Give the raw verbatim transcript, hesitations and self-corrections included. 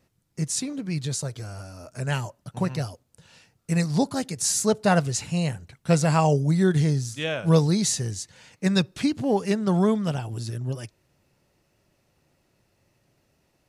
it seemed to be just like a an out, a quick mm-hmm. out. And it looked like it slipped out of his hand because of how weird his yeah. release is. And the people in the room that I was in were like,